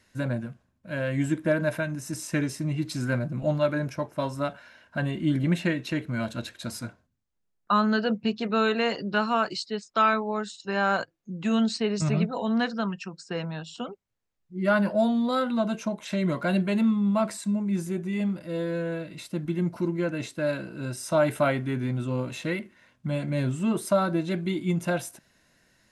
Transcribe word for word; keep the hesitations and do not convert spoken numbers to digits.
izlemedim. Ee, Yüzüklerin Efendisi serisini hiç izlemedim. Onlar benim çok fazla hani ilgimi şey çekmiyor aç- açıkçası. Anladım. Peki böyle daha işte Star Wars veya Dune Hı serisi hı. gibi onları da mı çok sevmiyorsun? Yani onlarla da çok şeyim yok. Hani benim maksimum izlediğim e, işte bilim kurgu ya da işte e, sci-fi dediğimiz o şey me- mevzu sadece bir Interstellar